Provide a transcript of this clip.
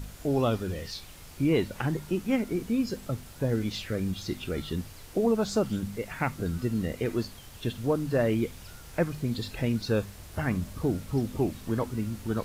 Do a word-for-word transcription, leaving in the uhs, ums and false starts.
all over this. He is, and it, yeah, it is a very strange situation. All of a sudden, it happened, didn't it? It was just one day, everything just came to bang, pull, pull, pull. We're not going to, we're not